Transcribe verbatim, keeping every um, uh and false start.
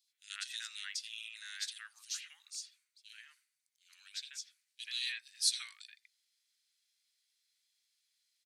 Uh, twenty nineteen, uh, Star Wars Response. So yeah, no more mentions. And yeah, so